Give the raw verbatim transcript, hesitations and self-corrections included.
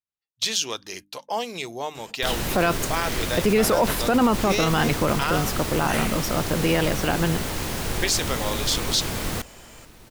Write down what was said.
Gesù ha detto, ogni uomo che ha un för att jag tycker det är så ofta när man pratar om människor om kunskap och lärande och så att en del är sådär, men queste parole sono scritte